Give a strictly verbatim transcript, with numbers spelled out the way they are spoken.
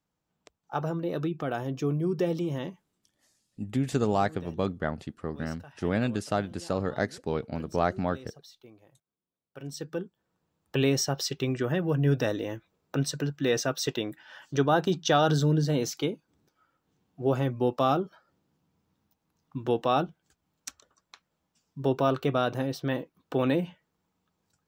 अब हमने अभी पढ़ा है जो न्यू दिल्ली हैं. Due to the lack of a bug bounty program, Joanna decided to sell her exploit on the black market. Principal place of sitting जो है वो न्यू दिल्ली है. Principal place of sitting. जो बाकी चार जोन्स हैं इसके वो हैं भोपाल, भोपाल, भोपाल के बाद है इसमें पुणे,